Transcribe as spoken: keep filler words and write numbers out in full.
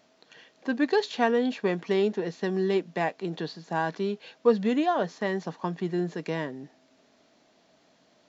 The biggest challenge when planning to assimilate back into society was building up a sense of confidence again